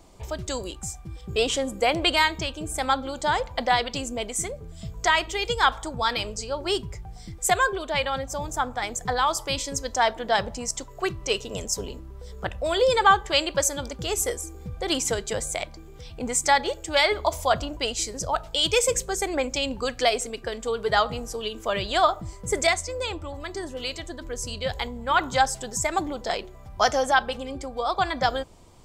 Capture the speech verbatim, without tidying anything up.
for two weeks. Patients then began taking semaglutide, a diabetes medicine, titrating up to one milligram a week. Semaglutide on its own sometimes allows patients with type two diabetes to quit taking insulin, but only in about twenty percent of the cases, the researchers said. In this study, twelve of fourteen patients, or eighty-six percent, maintained good glycemic control without insulin for a year, suggesting the improvement is related to the procedure and not just to the semaglutide. Authors are beginning to work on a double